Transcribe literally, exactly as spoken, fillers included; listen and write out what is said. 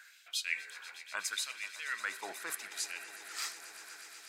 And so suddenly Ethereum may fall fifty percent.